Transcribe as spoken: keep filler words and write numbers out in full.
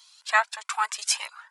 Chapter twenty-two.